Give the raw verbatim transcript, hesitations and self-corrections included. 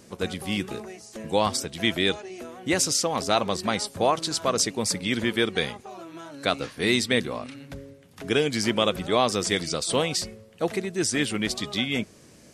gosta de vida, gosta de viver, e essas são as armas mais fortes para se conseguir viver bem, cada vez melhor. Grandes e maravilhosas realizações é o que lhe desejo neste dia em